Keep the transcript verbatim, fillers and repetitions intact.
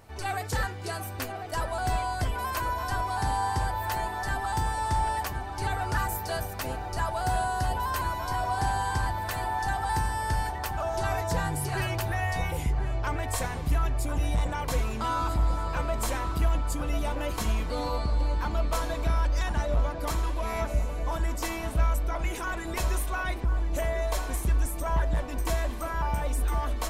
You're a champion, speak the word, the word, speak the word. You're a master, speak the word, the word, speak the word. You're a champion. Speak me, I'm a champion to the end arena. I'm a champion to the, I'm a hero. I'm a bodyguard and I overcome the world. Only Jesus taught me how to live this life. Hey, receive the slide, let the dead rise. Uh,